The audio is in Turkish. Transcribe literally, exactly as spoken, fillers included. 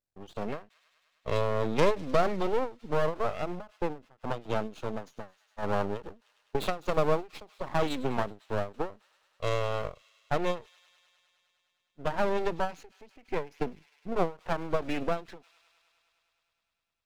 sana. Ee, ve ben bunu bu arada Mbappe'nin takıma gelmiş olmasına bağlıyorum. Geçen sene böyle çok daha iyi bir Madrid vardı. Ee, hani daha önce bahsetmiştik ya işte bu ortamda birden çok